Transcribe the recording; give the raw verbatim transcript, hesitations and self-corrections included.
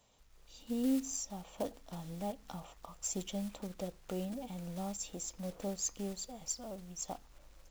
he suffered A lack of oxygen to the brain and lost his motor skills as A result